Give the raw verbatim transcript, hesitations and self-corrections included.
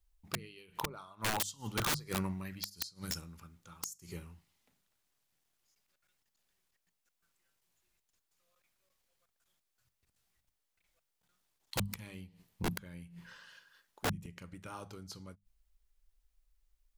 Pompei e Ercolano sono due cose che non ho mai visto e secondo me saranno fantastiche, no? Ok, ok. Quindi ti è capitato, insomma,